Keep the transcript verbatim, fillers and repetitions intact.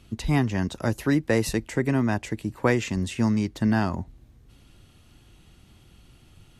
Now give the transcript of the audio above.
Tangent are three basic trigonometric equations you'll need to know.